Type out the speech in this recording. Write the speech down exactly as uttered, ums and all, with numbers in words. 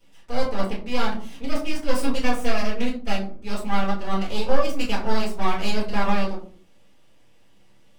Toivottavasti pian. Mitäs Kiska, jos sun pitäisi nyt, jos maailmantilanne ei olisi mikä olisi, vaan ei ole mitään rajoituksia?